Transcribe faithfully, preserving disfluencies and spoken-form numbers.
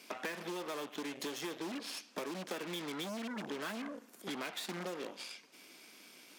la pèrdua de l'autorització d'ús per un termini mínim d'un any i màxim de dos.